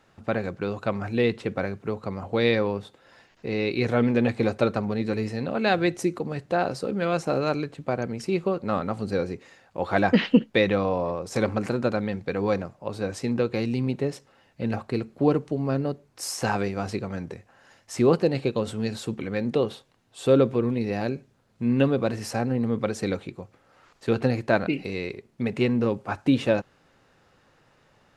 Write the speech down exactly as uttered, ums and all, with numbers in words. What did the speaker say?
para que produzcan más leche, para que produzcan más huevos. Eh, y realmente no es que los tratan bonitos, les dicen, hola Betsy, ¿cómo estás? ¿Hoy me vas a dar leche para mis hijos? No, no funciona así. Ojalá, pero se los maltrata también. Pero bueno, o sea, siento que hay límites en los que el cuerpo humano sabe, básicamente. Si vos tenés que consumir suplementos solo por un ideal, no me parece sano y no me parece lógico. Si vos tenés que estar Sí. eh, metiendo pastillas